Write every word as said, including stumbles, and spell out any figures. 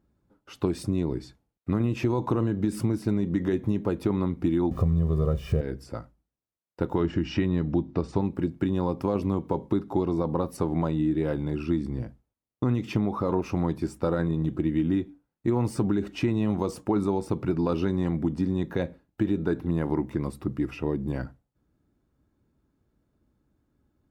Что снилось? Но ничего, кроме бессмысленной беготни по темным переулкам, не возвращается. Такое ощущение, будто сон предпринял отважную попытку разобраться в моей реальной жизни. Но ни к чему хорошему эти старания не привели, и он с облегчением воспользовался предложением будильника передать меня в руки наступившего дня.